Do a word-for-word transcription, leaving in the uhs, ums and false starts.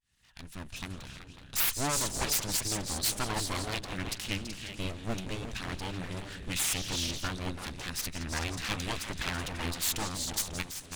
and from plunder. A swarm of restless nobles followed by Red-Haired King, the unruly Paradon who, misshapen, valiant, fantastic, and blind, had once prepared to raise a storm which mixed